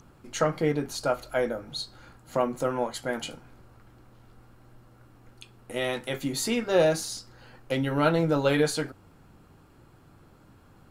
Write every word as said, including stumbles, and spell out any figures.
truncated stuffed items from thermal expansion. And if you see this and you're running the latest